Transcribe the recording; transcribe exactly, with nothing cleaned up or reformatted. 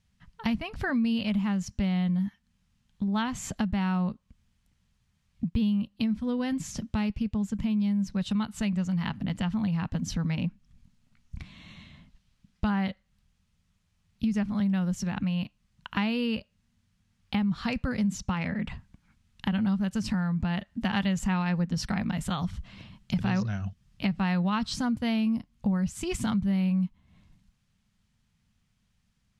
I think for me, it has been less about being influenced by people's opinions, which I'm not saying doesn't happen. It definitely happens for me. But you definitely know this about me. I am hyper inspired. I don't know if that's a term, but that is how I would describe myself. If I now. if I watch something or see something